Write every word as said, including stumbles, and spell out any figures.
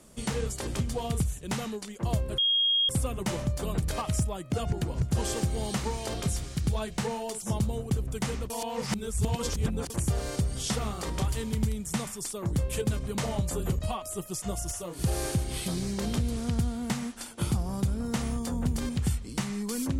He is till he was in memory of a et cetera. Gun cocks like Deborah. Push up on broads like bras. My motive to get the bars in this large in the shine by any means necessary. Kidnap your moms or your pops if it's necessary. Here we are, all alone, you and